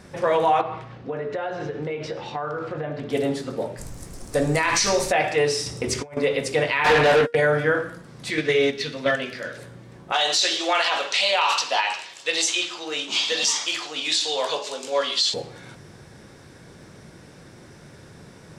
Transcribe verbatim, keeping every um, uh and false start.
Prologue, what it does is it makes it harder for them to get into the book. The natural effect is it's going to it's going to add another barrier to the to the learning curve, uh, and so you want to have a payoff to that that is equally that is equally useful or hopefully more useful.